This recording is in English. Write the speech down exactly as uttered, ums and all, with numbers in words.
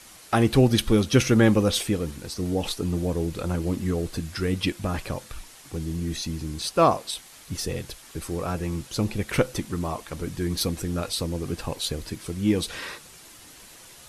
And he told his players, just remember this feeling, it's the worst in the world, and I want you all to dredge it back up when the new season starts, he said, before adding some kind of cryptic remark about doing something that summer that would hurt Celtic for years.